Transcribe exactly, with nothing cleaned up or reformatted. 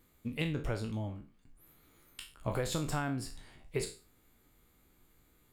in the present moment. Okay, sometimes it's